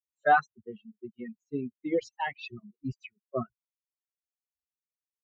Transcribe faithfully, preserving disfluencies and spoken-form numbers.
Fast Division began seeing fierce action on the Eastern Front.